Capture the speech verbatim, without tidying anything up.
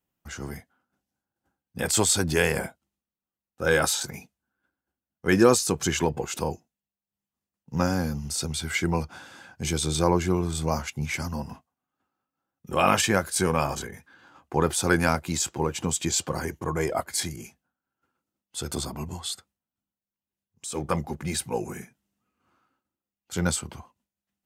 Ašovi. Něco se děje. To je jasný. Viděl jsi, co přišlo poštou? Ne, jen jsem si všiml, že se založil zvláštní šanon. Dva naši akcionáři podepsali nějaký společnosti z Prahy prodej akcií. Co je to za blbost? Jsou tam kupní smlouvy. Přinesu to.